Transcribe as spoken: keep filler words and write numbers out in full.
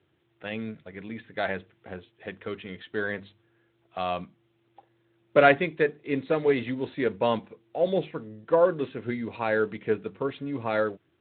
thing. Like at least the guy has has head coaching experience. Um, but I think that in some ways you will see a bump almost regardless of who you hire, because the person you hire